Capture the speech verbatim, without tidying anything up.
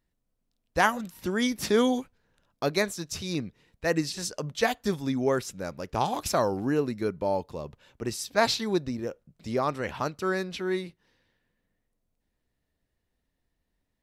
Down three two against a team that is just objectively worse than them. Like, the Hawks are a really good ball club, but especially with the DeAndre Hunter injury,